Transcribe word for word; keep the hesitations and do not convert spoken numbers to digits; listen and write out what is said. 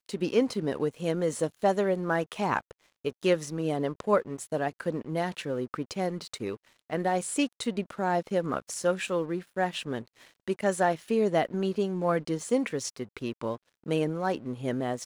To be intimate with him is a feather in my cap. It gives me an importance that I couldn't naturally pretend to, and I seek to deprive him of social refreshment because I fear that meeting more disinterested people may enlighten him as